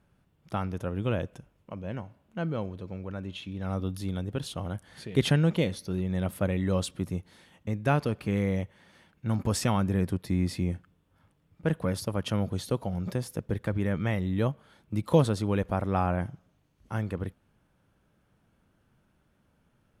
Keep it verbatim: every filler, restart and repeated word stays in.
tante tra virgolette, vabbè no, ne abbiamo avuto comunque una decina, una dozzina di persone sì. che ci hanno chiesto di venire a fare gli ospiti, e dato che non possiamo dire tutti di sì, per questo facciamo questo contest per capire meglio di cosa si vuole parlare, anche perché